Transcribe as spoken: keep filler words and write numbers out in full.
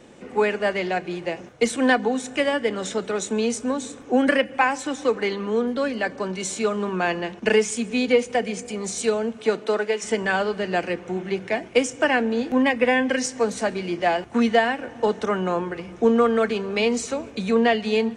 Cuerda de la vida. Es una búsqueda de nosotros mismos, un repaso sobre el mundo y la condición humana. Recibir esta distinción que otorga el Senado de la República es para mí una gran responsabilidad. Cuidar otro nombre, un honor inmenso y un aliento